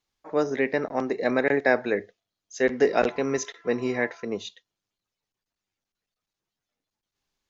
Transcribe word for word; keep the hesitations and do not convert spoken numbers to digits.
"What was written on the emerald tablet?" said the alchemist when he had finished.